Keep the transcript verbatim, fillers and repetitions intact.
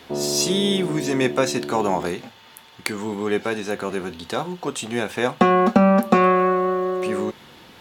Si vous n'aimez pas cette corde en Ré, que vous ne voulez pas désaccorder votre guitare, vous continuez à faire, puis vous